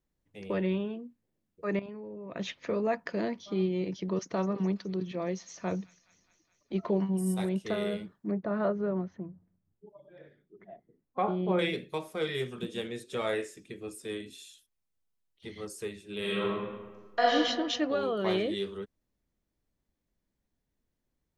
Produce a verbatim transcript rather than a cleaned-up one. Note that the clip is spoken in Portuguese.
Sim. Porém, porém, o, acho que foi o Lacan que, que gostava muito do Joyce, sabe? E com muita, Saquei. muita razão, assim. Qual E foi, qual foi o livro do James Joyce que vocês que vocês leram? a gente não chegou a Ou quais ler, livros?